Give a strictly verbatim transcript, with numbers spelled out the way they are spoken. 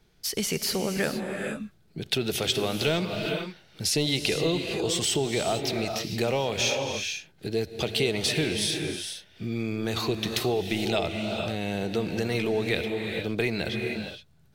i sitt sovrum. Jag trodde först det var en dröm. Men sen gick jag upp och så såg jag att mitt garage, det är ett parkeringshus med sjuttiotvå bilar. De, den är i lågor, de brinner.